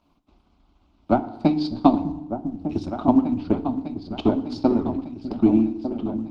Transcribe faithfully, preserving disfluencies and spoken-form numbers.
Blackface Colin is a commentary on the accelerated three